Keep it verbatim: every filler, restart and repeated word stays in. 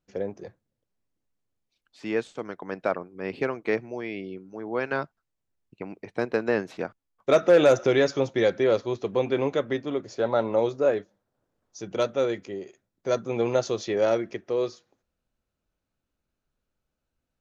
diferente. Sí, eso me comentaron. Me dijeron que es muy, muy buena y que está en tendencia. Trata de las teorías conspirativas, justo. Ponte en un capítulo que se llama Nosedive. Se trata de que tratan de una sociedad que todos